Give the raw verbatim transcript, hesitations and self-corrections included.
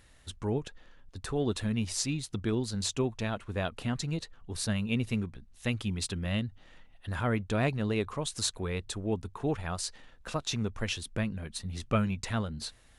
was brought, the tall attorney seized the bills and stalked out without counting it or saying anything but "Thank you, Mister Man," and hurried diagonally across the square toward the courthouse, clutching the precious banknotes in his bony talons.